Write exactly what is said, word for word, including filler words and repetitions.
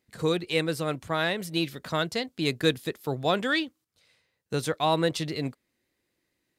Could Amazon Prime's need for content be a good fit for Wondery? Those are all mentioned in